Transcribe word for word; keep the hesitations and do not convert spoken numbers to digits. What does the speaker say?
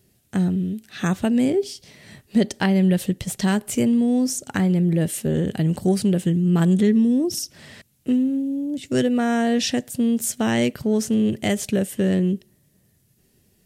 ähm, Hafermilch mit einem Löffel Pistazienmus, einem Löffel, einem großen Löffel Mandelmus. Ich würde mal schätzen, zwei großen Esslöffeln